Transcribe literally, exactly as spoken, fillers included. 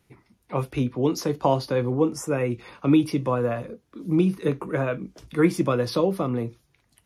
of people, once they've passed over, once they are meted by their, meet, uh, uh, greeted by their soul family,